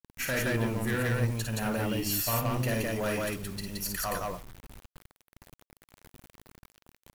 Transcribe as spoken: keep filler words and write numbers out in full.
traded on varying tonalities, finally gave way to intense colour.